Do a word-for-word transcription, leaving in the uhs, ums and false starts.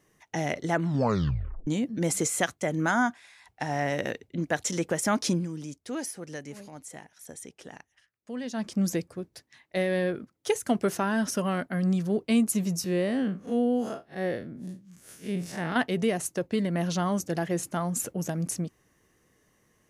euh, la moyenne, mais c'est certainement euh, une partie de l'équation qui nous lie tous au-delà des oui. frontières, ça c'est clair. Pour les gens qui nous écoutent, euh, qu'est-ce qu'on peut faire sur un, un niveau individuel pour euh, et, hein, aider à stopper l'émergence de la résistance aux antibiotiques?